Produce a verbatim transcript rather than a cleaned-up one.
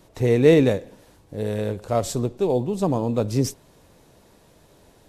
T L ile e, karşılıklı olduğu zaman onda cins